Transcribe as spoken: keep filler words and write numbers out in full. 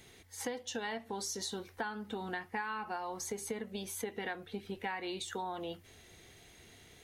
Se cioè fosse soltanto una cava o se servisse per amplificare i suoni.